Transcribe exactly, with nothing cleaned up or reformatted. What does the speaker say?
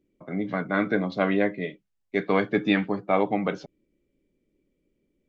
Aprendí bastante, no sabía que, que todo este tiempo he estado conversando